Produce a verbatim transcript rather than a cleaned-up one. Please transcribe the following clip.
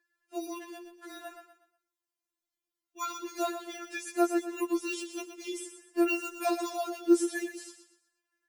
Discussing propositions of peace, there is a battle on the streets.